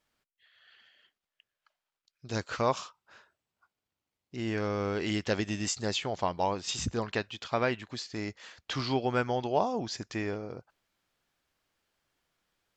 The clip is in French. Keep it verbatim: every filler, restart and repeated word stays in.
D'accord. Et euh, et t'avais des destinations, enfin bon, si c'était dans le cadre du travail, du coup c'était toujours au même endroit ou c'était euh,